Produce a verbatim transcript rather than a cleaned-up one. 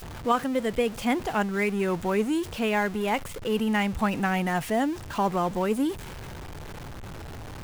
Welcome to the Big Tent on Radio Boise, K R B X eighty-nine point nine F M, Caldwell, Boise.